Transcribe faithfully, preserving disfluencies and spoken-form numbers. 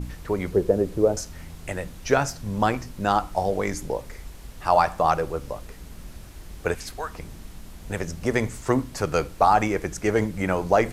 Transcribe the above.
to what you presented to us, and it just might not always look how I thought it would look. But if it's working, and if it's giving fruit to the body, if it's giving, you know, life